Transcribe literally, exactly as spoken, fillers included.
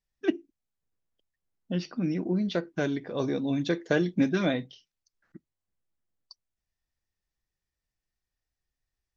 Aşkım niye oyuncak terlik alıyorsun? Oyuncak terlik ne demek?